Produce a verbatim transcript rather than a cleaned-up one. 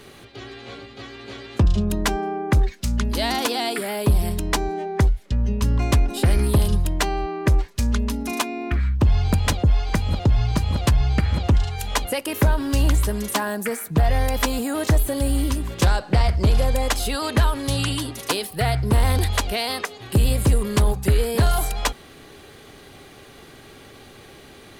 Yeah, yeah, yeah, yeah. Shen Yang. Take it from me, sometimes it's better if you just leave. Drop that nigga that you don't need. If that man can't give you no peace. No.